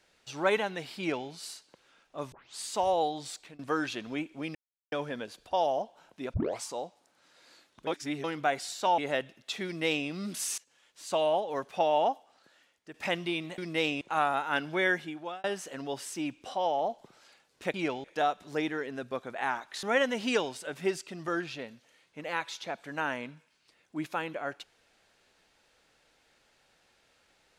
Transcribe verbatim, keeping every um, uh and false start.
right on the heels of Saul's conversion. We we know him as Paul, the apostle. Going by Saul, he had two names, Saul or Paul, depending name uh, on where he was, and we'll see Paul picked up later in the book of Acts. Right on the heels of his conversion in Acts chapter nine, we find our